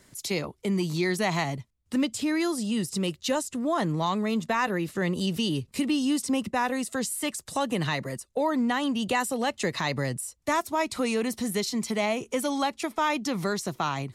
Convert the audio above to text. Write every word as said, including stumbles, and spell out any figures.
too, in the years ahead. The materials used to make just one long-range battery for an E V could be used to make batteries for six plug-in hybrids or ninety gas-electric hybrids. That's why Toyota's position today is electrified diversified,